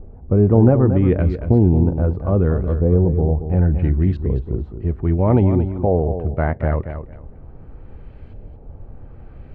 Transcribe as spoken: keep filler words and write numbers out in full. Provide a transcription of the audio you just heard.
but it'll never be as clean as other available energy resources if we want to use coal to back out